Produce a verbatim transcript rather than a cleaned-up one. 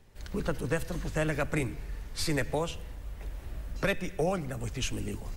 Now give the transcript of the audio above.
που ήταν το δεύτερο που θα έλεγα πριν. Συνεπώς, πρέπει όλοι να βοηθήσουμε λίγο.